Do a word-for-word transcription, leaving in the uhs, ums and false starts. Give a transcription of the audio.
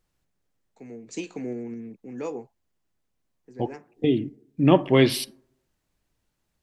como, sí, como un, un lobo, es Ok, verdad. no, pues